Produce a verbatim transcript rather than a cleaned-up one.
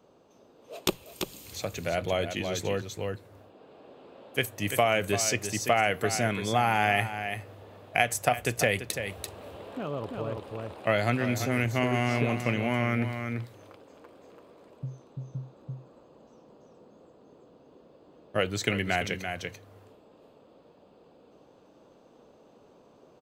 Such a bad Such lie, a bad Jesus, lie Lord. Jesus Lord. fifty-five to sixty-five percent lie. That's tough That's to take. Tough to take. Yeah, a little play. Yeah, a little play. All right, one seventy-five, one twenty-one. All right, this is gonna be magic. Magic.